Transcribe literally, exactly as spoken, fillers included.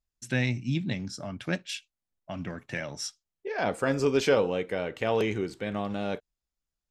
Wednesday evenings on Twitch on Dork Tales. Yeah, friends of the show like uh, Kelly, who's been on a